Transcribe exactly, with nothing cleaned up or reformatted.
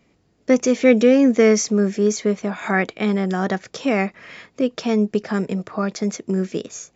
But if you're doing these movies with your heart and a lot of care, they can become important movies.